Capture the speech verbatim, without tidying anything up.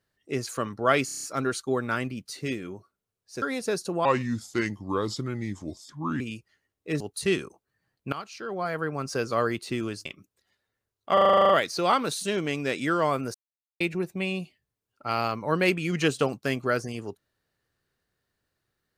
is from Bryce underscore ninety-two. So curious as to why you think Resident Evil three is two. Not sure why everyone says R E two is game. All right, so I'm assuming that you're on the stage with me, um, or maybe you just don't think Resident Evil